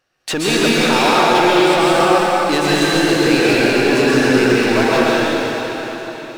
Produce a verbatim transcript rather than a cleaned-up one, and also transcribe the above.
To me, the power is in the data.